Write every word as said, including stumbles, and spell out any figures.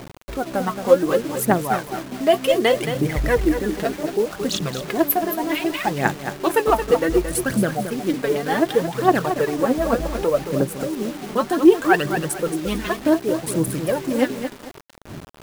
والتنقل والمساواة، لكن الانتهاكات تلك الحقوق تشمل كافة مناحي الحياة. وفي الوقت الذي تستخدم فيه البيانات لمحاربة الرواية والمحتوى الفلسطيني والتضييق على الفلسطينيين حتى في خصوصياتهم،